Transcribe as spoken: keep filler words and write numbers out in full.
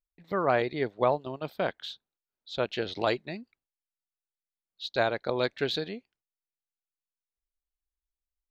a variety of well-known effects, such as lightning, static electricity,